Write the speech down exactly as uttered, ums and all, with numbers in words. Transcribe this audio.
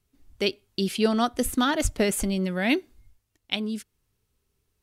that if you're not the smartest person in the room and you've